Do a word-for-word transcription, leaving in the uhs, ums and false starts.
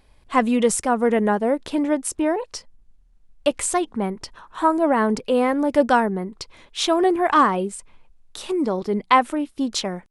Have you discovered another kindred spirit? Excitement hung around Anne like a garment, shone in her eyes, kindled in every feature.